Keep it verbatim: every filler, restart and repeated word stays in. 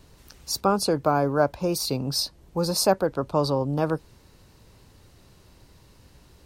sponsored by Representative Hastings, was a separate proposal never